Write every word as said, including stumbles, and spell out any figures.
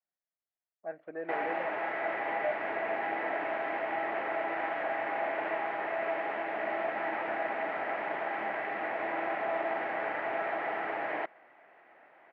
ألف ليلة وليلة.